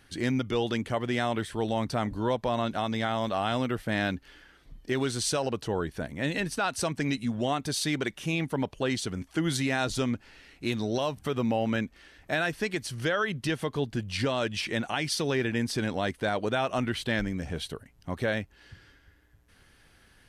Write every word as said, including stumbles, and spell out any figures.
In the building, covered the Islanders for a long time, grew up on on the island, Islander fan. It was a celebratory thing. And, and it's not something that you want to see, but it came from a place of enthusiasm, in love for the moment. And I think it's very difficult to judge an isolated incident like that without understanding the history, okay?